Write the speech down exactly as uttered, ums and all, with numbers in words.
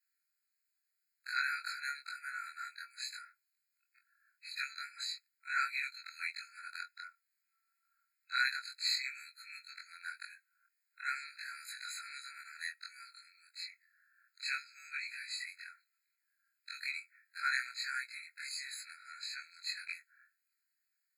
彼は金もカメラを何でもした。人を騙し、裏切ることが厭わなかった。誰かとチームを組むことがなく、裏表合わせた様々なネットワークを持ち、情報を理解していた。時に金持ち相手にビジネスの話を持ち上げ、